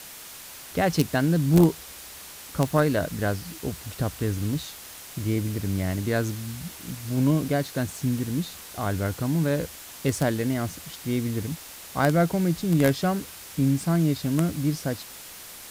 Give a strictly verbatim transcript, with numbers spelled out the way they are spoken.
Gerçekten de bu kafayla biraz o kitapta yazılmış diyebilirim yani. Biraz bunu gerçekten sindirmiş Albert Camus ve eserlerine yansıtmış diyebilirim. Albert Camus için yaşam, insan yaşamı bir saç